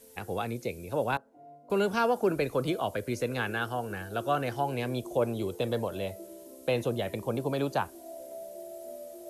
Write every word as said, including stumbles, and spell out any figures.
นะผมว่าอันนี้เจ๋งดีเขาบอกว่าคุณนึกภาพว่าคุณเป็นคนที่ออกไปพรีเซนต์งานหน้าห้องนะแล้วก็ในห้องนี้มีคนอยู่เต็มไปหมดเลยเป็นส่วนใหญ่เป็นคนที่คุณไม่รู้จัก